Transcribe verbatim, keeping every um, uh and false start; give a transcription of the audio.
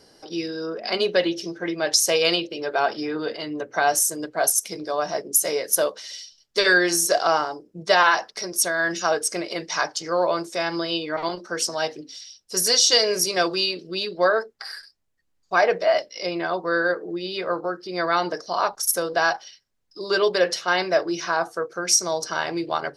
You, anybody can pretty much say anything about you in the press, and the press can go ahead and say it. So there's um, that concern, how it's going to impact your own family, your own personal life. And physicians, you know, we we work quite a bit. You know, we're we are working around the clock, so that little bit of time that we have for personal time, we want to